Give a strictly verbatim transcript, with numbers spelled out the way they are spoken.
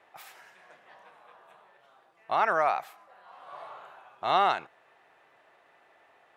On or off? On.